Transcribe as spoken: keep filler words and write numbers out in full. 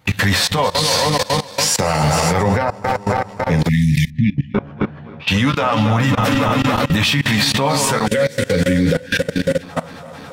Și Hristos s-a rugat pentru Iuda. Și Iuda a murit, deși Hristos s-a rugat pentru Iuda.